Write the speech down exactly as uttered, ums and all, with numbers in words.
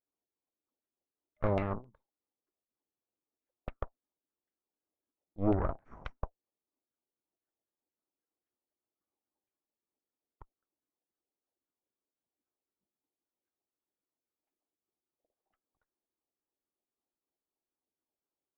and U S.